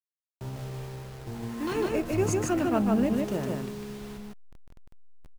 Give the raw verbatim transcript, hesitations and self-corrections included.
No, it feels kind of unlived in.